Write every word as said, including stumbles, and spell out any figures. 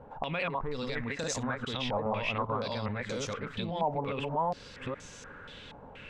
I'll make an appeal again. We said it on Microsoft Show, and I'll do it again on Microsoft Show. If you want one of those walls,